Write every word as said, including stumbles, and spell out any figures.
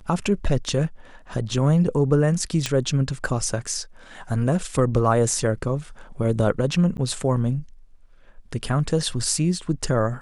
After Petya had joined Obolensky's regiment of Cossacks and left for Belaya Serkov, where that regiment was forming, the Countess was seized with terror.